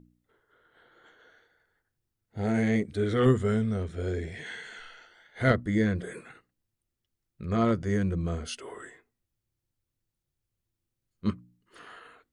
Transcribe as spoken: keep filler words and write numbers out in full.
I ain't deserving of a happy ending. Not at the end of my story.